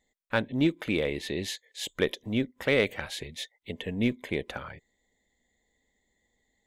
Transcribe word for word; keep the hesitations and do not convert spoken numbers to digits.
and nucleases split nucleic acids into nucleotides.